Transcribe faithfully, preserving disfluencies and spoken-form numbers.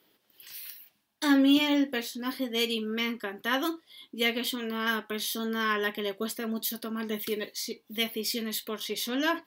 A mí el personaje de Erin me ha encantado, ya que es una persona a la que le cuesta mucho tomar decisiones por sí sola